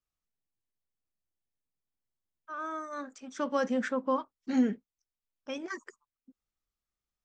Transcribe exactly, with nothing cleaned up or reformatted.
啊，听说过，听说过。嗯，哎，那